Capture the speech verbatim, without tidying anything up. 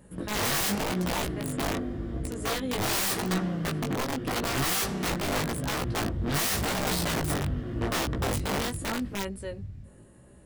zur Serie das Auto, der Sound Wahnsinn.